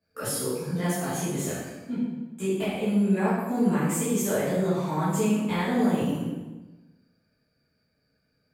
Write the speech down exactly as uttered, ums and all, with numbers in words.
Godt så. Lad os bare sige det sådan. Det er en mørk romancehistorie, der hedder Haunting Adeline.